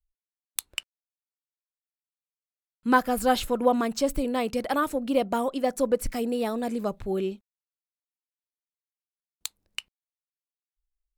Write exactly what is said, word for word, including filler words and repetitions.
Marcus Rashford wa Manchester United arafungire bao ithatu mbitikaini yao na Liverpool.